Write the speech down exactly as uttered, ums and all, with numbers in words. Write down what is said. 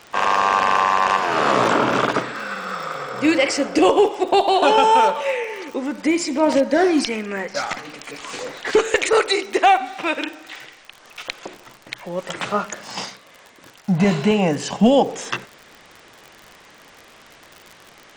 Dude, ik zit doof. Oh. Hoeveel decibel zou dat niet zijn, maat? Ja, niet te veel. Door die damper. What the fuck? Dit ding is hot.